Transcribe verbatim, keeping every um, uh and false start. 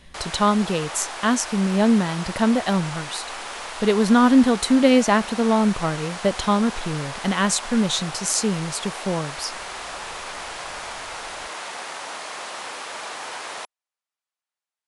to Tom Gates, asking the young man to come to Elmhurst. But it was not until two days after the lawn party that Tom appeared and asked permission to see Mister Forbes.